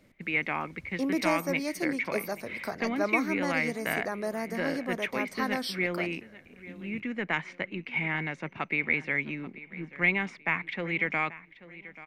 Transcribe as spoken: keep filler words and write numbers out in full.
to be a dog because the dog makes their choice. So once you realize that the, the choice isn't really, you do the best that you can as a puppy raiser. You, you bring us back to Leader Dog.